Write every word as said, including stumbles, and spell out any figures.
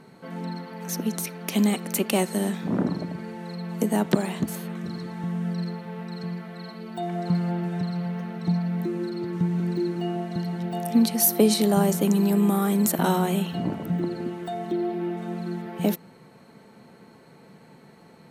as we connect together with our breath. And just visualizing in your mind's eye